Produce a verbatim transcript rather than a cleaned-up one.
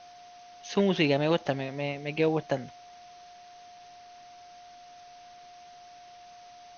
Su música me gusta, me, me, me quedo gustando.